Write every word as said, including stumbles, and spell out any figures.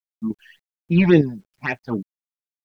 even have to